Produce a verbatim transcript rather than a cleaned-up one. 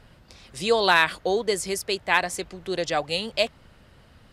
Violar ou desrespeitar a sepultura de alguém é